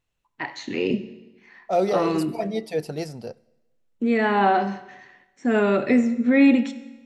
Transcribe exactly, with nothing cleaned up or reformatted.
actually. Oh yeah, it's quite Um, near to Italy, isn't it? yeah, so it's really cute.